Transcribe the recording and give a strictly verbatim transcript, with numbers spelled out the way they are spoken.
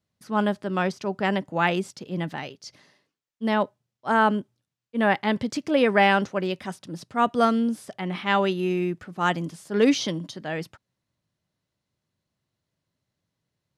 is one of the most organic ways to innovate. Now, um, you know, and particularly around what are your customers' problems and how are you providing the solution to those problems.